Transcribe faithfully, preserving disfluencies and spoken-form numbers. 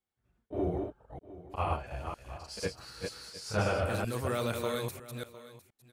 four, five, six, seven. There's another elephant.